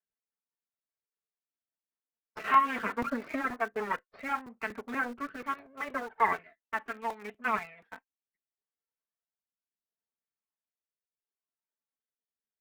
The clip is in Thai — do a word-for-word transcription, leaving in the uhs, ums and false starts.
ใช่ค่ะ ก็คือเชื่อมกันไปหมด เชื่อมกันทุกเรื่อง ก็คือถ้าไม่ดูก่อนอาจจะงงนิดหน่อยอะค่ะ